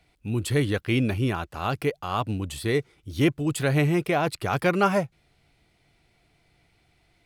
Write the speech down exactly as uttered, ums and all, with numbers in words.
مجھے یقین نہیں آتا کہ آپ مجھ سے یہ پوچھ رہے ہیں کہ آج کیا کرنا ہے۔